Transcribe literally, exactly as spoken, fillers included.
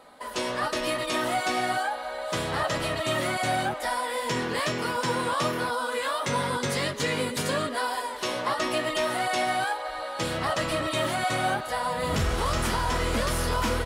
I've been giving you hell, I've been giving you hell, darling. Let go of all your haunted dreams tonight. I've been giving you hell, I've been giving you hell, darling. Hold tight, you're so